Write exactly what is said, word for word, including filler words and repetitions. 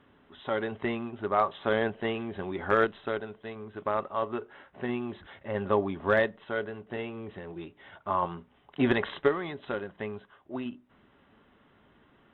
certain things about certain things, and we heard certain things about other things, and though we read certain things and we um, even experienced certain things, we